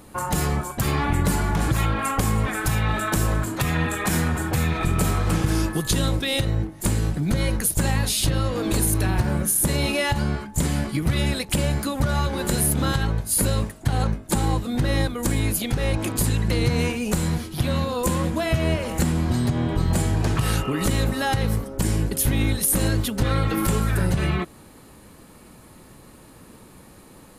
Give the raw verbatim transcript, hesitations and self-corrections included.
We'll jump in and make a splash, show 'em your style. Sing out, you really can't go wrong with a smile. Soak up all the memories you make it today your way. We'll live life, it's really such a wonderful thing.